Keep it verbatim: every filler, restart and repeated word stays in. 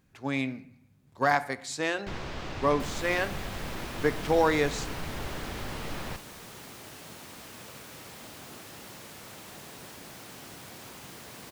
between graphic sin, gross sin, victorious